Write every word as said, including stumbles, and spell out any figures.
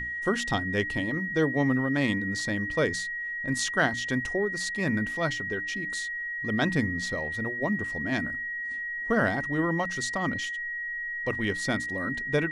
First time they came, their woman remained in the same place, and scratched and tore the skin and flesh of their cheeks, lamenting themselves in a wonderful manner. Whereat we were much astonished. But we have since learnt that it